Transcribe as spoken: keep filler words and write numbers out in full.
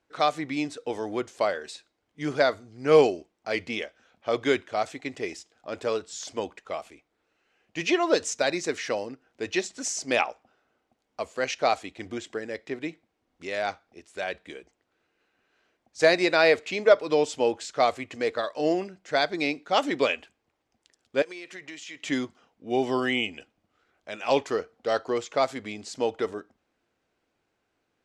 coffee beans over wood fires. You have no idea how good coffee can taste until it's smoked coffee. Did you know that studies have shown that just the smell of fresh coffee can boost brain activity? Yeah, it's that good. Sandy and I have teamed up with Old Smokes Coffee to make our own Trapping Incorporated coffee blend. Let me introduce you to Wolverine, an ultra dark roast coffee bean smoked over